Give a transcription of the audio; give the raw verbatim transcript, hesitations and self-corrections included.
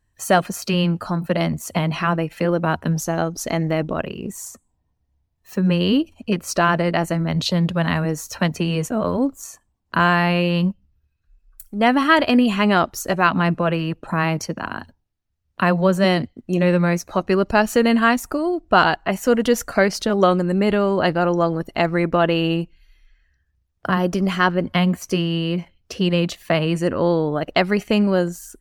self-esteem, confidence, and how they feel about themselves and their bodies. For me, it started, as I mentioned, when I was twenty years old. I never had any hang-ups about my body prior to that. I wasn't, you know, the most popular person in high school, but I sort of just coasted along in the middle. I got along with everybody. I didn't have an angsty teenage phase at all. Like everything was